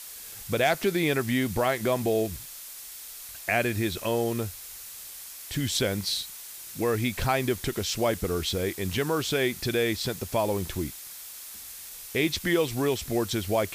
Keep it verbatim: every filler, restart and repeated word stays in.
But after the interview, Bryant Gumbel added his own two cents where he kind of took a swipe at Irsay. And Jim Irsay today sent the following tweet. H B O's Real Sports is why